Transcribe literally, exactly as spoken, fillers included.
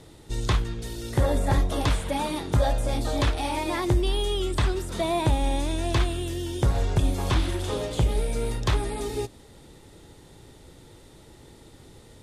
Cause I can't stand the tension and I need some space. If you keep tripping.